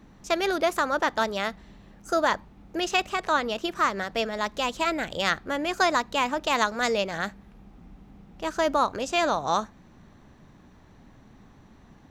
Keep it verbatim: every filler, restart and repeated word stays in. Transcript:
ฉันไม่รู้ด้วยซ้ำว่าแบบตอนเนี้ยคือแบบไม่ใช่แค่ตอนเนี้ยที่ผ่านมาเป็นมันรักแกแค่ไหนอ่ะมันไม่เคยรักแกเท่าแกรักมันเลยนะแกเคยบอกไม่ใช่หรอ